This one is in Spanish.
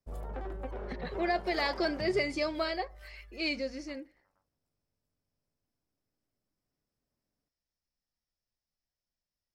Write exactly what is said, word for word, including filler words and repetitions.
Una pelada con decencia humana y ellos dicen,